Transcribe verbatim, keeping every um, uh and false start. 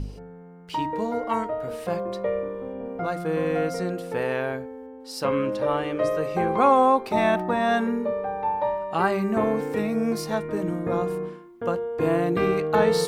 People aren't perfect, life isn't fair. Sometimes the hero can't win. I know things have been rough, but Benny, I